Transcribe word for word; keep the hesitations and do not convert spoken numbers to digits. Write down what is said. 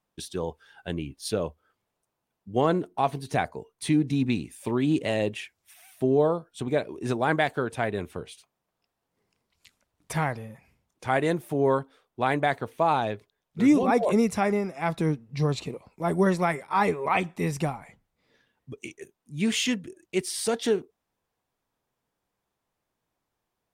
is still a need. So one offensive tackle, two D B, three edge, four. So we got, is it linebacker or tight end first? Tight end. Tight end four, linebacker five. Do you like more. Any tight end after George Kittle? Like, where it's like, I like this guy. You should, it's such a,